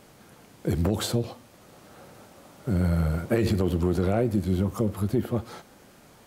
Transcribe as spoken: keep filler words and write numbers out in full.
in Bokstel. Uh, eentje op de boerderij, die dus ook coöperatief was.